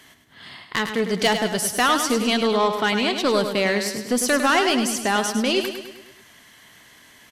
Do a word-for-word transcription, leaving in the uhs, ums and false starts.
After the death of a spouse who handled all financial affairs, the surviving spouse may